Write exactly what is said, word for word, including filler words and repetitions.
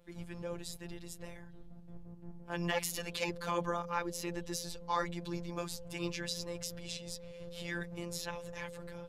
even notice that it is there. Uh, next to the Cape Cobra, I would say that this is arguably the most dangerous snake species here in South Africa.